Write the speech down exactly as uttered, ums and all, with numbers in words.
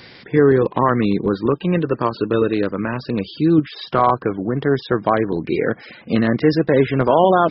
Imperial Army was looking into the possibility of amassing a huge stock of winter survival gear in anticipation of all-out